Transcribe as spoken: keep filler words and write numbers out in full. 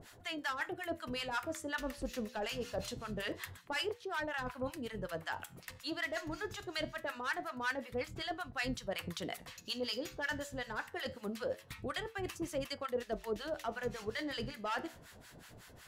ஐந்து ஆண்டுகளுக்கு மேலாக சிலம்பம் சுற்றும் கலையை கற்றுக்கொண்டு பயிற்சியாளராகவும் இருந்து வந்தார். இவரிடம் முன்னூற்றுக்கும் மேற்பட்ட மாணவ மாணவிகள் சிலம்பம் பயின்று வருகின்றனர். இந்நிலையில் கடந்த சில நாட்களுக்கு முன்பு உடற்பயிற்சி செய்து கொண்டிருந்த போது அவரது உடல்நிலையில் பாதிப்பு